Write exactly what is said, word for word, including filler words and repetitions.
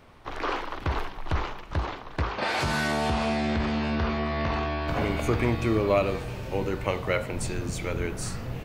I'm flipping through a lot of older punk references, whether it's